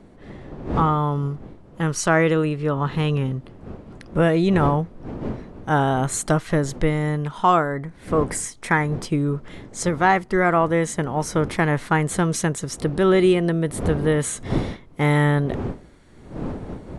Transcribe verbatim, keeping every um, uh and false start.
Um, I'm sorry to leave you all hanging, but you know, uh, stuff has been hard. Folks trying to survive throughout all this and also trying to find some sense of stability in the midst of this. And